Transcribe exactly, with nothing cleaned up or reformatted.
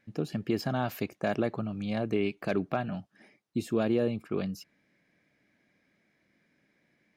empiezan a afectar la economía de Carúpano y su área de influencia.